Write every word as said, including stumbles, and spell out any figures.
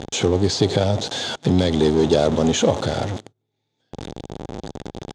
logisztikát egy meglévő gyárban is akár.